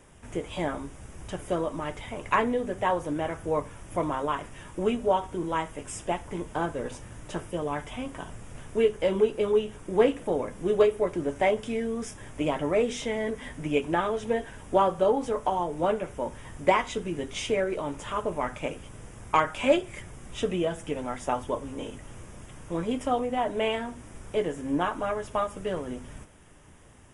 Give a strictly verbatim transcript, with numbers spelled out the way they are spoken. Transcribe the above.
him to fill up my tank. I knew that that was a metaphor for my life. We walk through life expecting others to fill our tank up. We, and we and we wait for it. We wait for it through the thank yous, the adoration, the acknowledgement. While those are all wonderful, that should be the cherry on top of our cake. Our cake should be us giving ourselves what we need. When he told me that, ma'am, it is not my responsibility